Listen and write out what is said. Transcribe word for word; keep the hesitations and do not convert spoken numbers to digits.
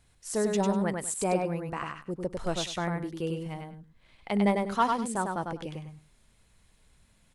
Sir John went staggering back with the push Barnaby gave him, and then caught himself up again.